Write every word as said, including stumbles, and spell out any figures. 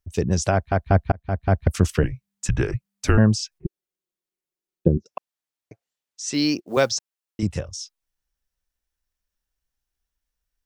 fitness dot com for free today. Terms. See website details.